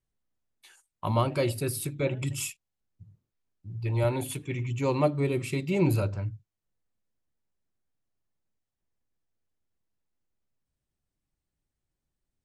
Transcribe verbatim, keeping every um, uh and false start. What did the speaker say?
Ama kanka işte süper güç, dünyanın süper gücü olmak böyle bir şey değil mi zaten?